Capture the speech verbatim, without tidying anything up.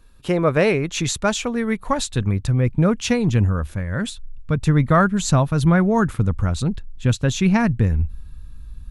came of age, she specially requested me to make no change in her affairs, but to regard herself as my ward for the present, just as she had been.